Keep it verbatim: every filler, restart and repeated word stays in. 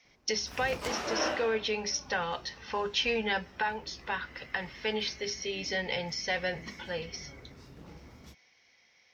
Despite this discouraging start, Fortuna bounced back and finished the season in seventh place.